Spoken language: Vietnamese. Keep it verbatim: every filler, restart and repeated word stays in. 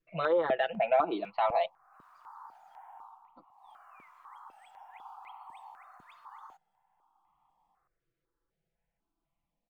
mới đánh bạn đó thì làm sao thầy?